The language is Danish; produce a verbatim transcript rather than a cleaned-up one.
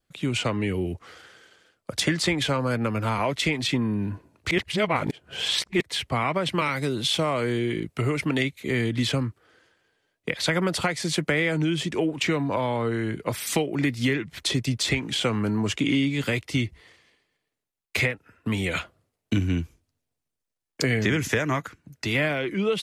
som jo var tiltænkt som, at når man har aftjent sin pligt på arbejdsmarkedet, så øh, behøves man ikke øh, ligesom... Ja, så kan man trække sig tilbage og nyde sit otium og, øh, og få lidt hjælp til de ting, som man måske ikke rigtig kan mere. Mm-hmm. Øh, det er vel fair nok? Det er yderst